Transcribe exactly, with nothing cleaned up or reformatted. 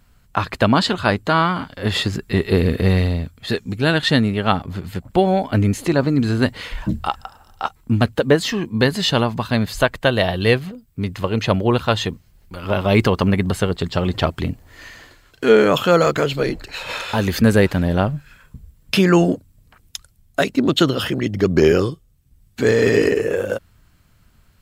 ההקדמה שלך הייתה שזה, בגלל איך שאני נראה, ופה אני ניסיתי להבין אם זה זה, באיזה שלב בחיים הפסקת להיעלב מדברים שאמרו לך שראית אותם נגיד בסרט של צ'רלי צ'פלין? אחרי הלהקה הצבאית. עד לפני זה היית נעלב? כאילו, הייתי מוצא דרכים להתגבר, ו...